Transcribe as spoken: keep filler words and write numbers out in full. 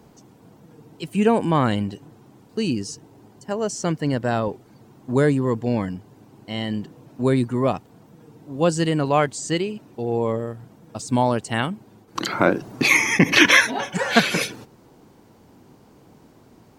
If you don't mind, please tell us something about where you were born and where you grew up. Was it in a large city or a smaller town? はい。